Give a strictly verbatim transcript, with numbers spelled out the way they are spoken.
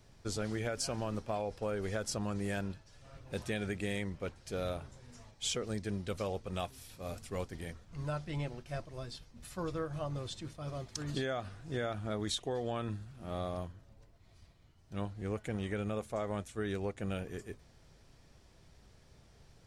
We had some on the power play. We had some on the end at the end of the game, but uh, certainly didn't develop enough uh, throughout the game. Not being able to capitalize further on those two five-on-threes? Yeah, yeah. Uh, we score one. Uh, you know, you're looking, you get another five-on-three, you're looking to... It, it,